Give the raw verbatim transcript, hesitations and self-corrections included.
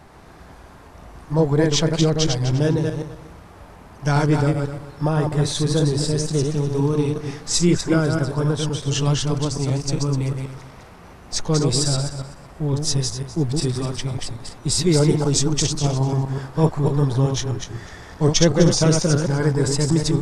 Mogu reći čak i očajna mene, Davida, majke Suzane, sestre Teodore, svih nas da konačno tužilaštvo Bosne i Hercegovine skloni sa ulice ubice i zločinca. I svi oni koji su učestvovali u okrutnom zločinu. Očekujem sastanak naredne sedmice